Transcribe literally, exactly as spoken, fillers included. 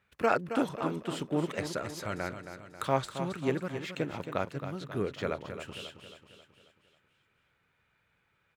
پرٛٮ۪تھ دۄہ امن تہٕ سکوٗنُک احساس ژھانڈان، خاص طور ییٚلہ بہٕ رش کٮ۪ن اوقاتن منٛز گٲڑۍ چلاوان چھُس۔